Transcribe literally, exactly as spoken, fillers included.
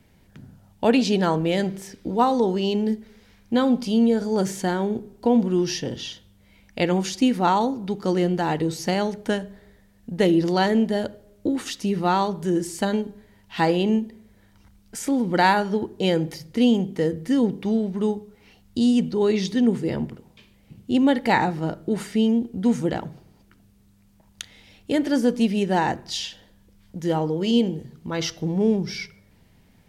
Originalmente, o Halloween não tinha relação com bruxas. Era um festival do calendário celta da Irlanda, o Festival de Samhain, celebrado entre trinta de outubro e dois de novembro, e marcava o fim do verão. Entre as atividades de Halloween mais comuns